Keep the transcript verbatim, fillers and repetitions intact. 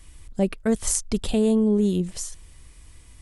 like Earth's decaying leaves.